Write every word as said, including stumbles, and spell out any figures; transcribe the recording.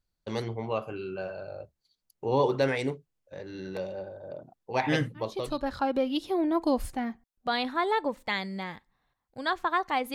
كمان هو في ال- وهو قدام عينه ال- واحد ام. هرچی تو بلطجي. بخوای بگی که اونا گفتن. با این حال نگفتن نه. اونا فقط قضیه